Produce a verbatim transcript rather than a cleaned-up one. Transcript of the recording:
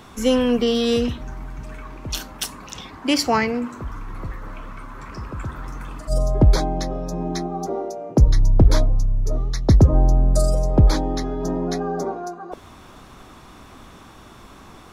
using the this one.